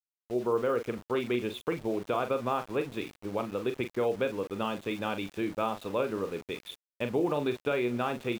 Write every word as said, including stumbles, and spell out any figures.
Former American three-metre springboard diver Mark Lindsay, who won an Olympic gold medal at the nineteen ninety-two Barcelona Olympics. And born on this day in nineteen